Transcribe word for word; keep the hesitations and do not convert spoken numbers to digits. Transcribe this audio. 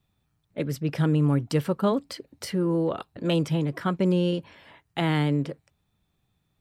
It was becoming more difficult to maintain a company, and